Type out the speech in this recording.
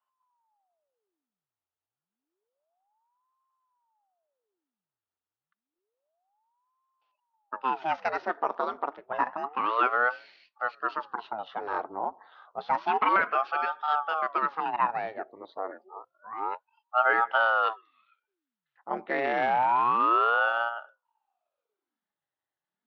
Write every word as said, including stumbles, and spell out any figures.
Y si es que en ese apartado en particular, como que hay varias cosas por solucionar, ¿no? O sea, siempre la atención al cliente no te vas a librar de ella, tú lo sabes, ¿no? Aunque...